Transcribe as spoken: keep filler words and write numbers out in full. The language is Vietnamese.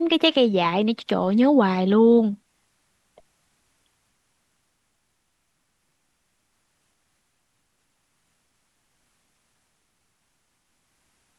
cái trái cây dại này, trời ơi, nhớ hoài luôn.